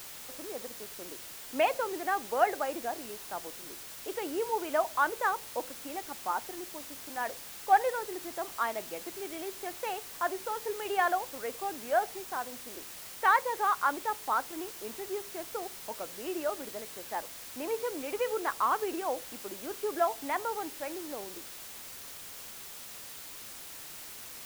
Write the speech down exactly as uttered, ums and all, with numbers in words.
ఎదురు చూస్తుంది. మే తొమ్మిదిన వరల్డ్ వైడ్ గా రిలీజ్ కాబోతుంది. ఇక ఈ మూవీలో అమితాబ్ ఒక కీలక పాత్రని పోషిస్తున్నాడు. కొన్ని రోజుల క్రితం ఆయన గెటప్ ని రిలీజ్ చేస్తే అది సోషల్ మీడియాలో రికార్డ్ వ్యూస్ ని సాధించింది. తాజాగా అమితాబ్ పాత్రని ఇంట్రడ్యూస్ చేస్తూ ఒక వీడియో విడుదల చేశారు. నిమిషం నిడివి ఉన్న ఆ వీడియో ఇప్పుడు యూట్యూబ్ లో నెంబర్ వన్ ట్రెండింగ్ లో ఉంది.